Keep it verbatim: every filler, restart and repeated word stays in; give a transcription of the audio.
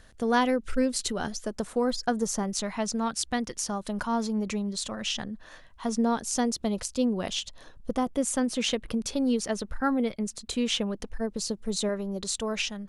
The latter proves to us that the force of the censor has not spent itself in causing the dream distortion, has not since been extinguished, but that this censorship continues as a permanent institution with the purpose of preserving the distortion.